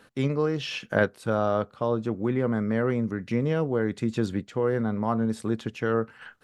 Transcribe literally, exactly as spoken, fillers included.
English at uh, College of William and Mary in Virginia, where he teaches Victorian and modernist literature,